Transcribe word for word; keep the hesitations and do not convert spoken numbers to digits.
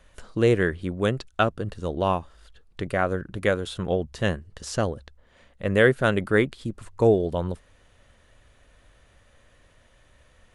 Later he went up into the loft to gather together some old tin to sell it, and there he found a great heap of gold on the floor.